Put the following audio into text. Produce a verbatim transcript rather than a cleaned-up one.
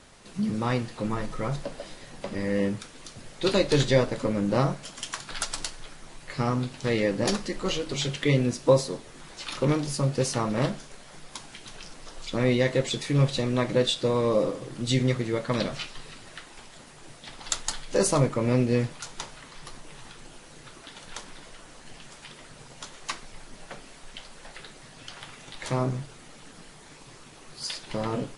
mind, tylko Minecraft. Yy, tutaj też działa ta komenda cam p jeden, tylko że troszeczkę inny sposób. Komendy są te same. Przynajmniej jak ja przed chwilą chciałem nagrać, to dziwnie chodziła kamera. Te same komendy. Cam start